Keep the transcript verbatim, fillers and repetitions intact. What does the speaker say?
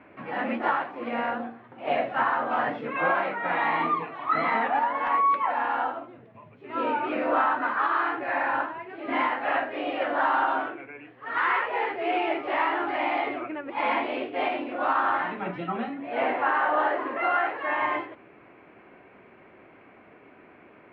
Let me talk to you. If I was your boyfriend, never let you go. Keep you on my arm, girl. You'll never be alone. I could be a gentleman. Anything you want. Am I a gentleman? If I was your boyfriend.